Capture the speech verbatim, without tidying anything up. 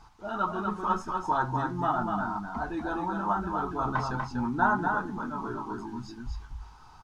Bwana Boniface Twagirimana areganwa n'abandi barwanashyaka umunani barimo n'abayobozi b'ishyaka.